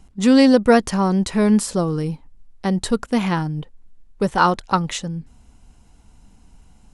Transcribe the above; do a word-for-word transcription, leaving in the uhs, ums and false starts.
Julie Le Breton turned slowly and took the hand without unction.